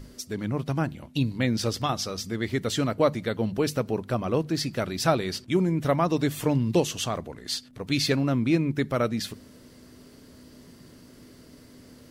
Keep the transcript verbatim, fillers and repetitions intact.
de menor tamaño, inmensas masas de vegetación acuática compuesta por camalotes y carrizales y un entramado de frondosos árboles propician un ambiente para disfrutar.